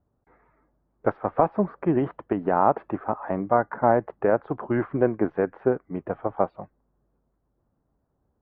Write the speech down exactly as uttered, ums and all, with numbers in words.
Das Verfassungsgericht bejaht die Vereinbarkeit der zu prüfenden Gesetze mit der Verfassung.